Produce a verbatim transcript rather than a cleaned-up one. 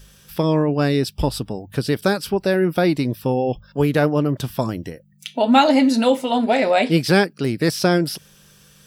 far away as possible, because if that's what they're invading for, we don't want them to find it. Well, Malahim's an awful long way away. Exactly. This sounds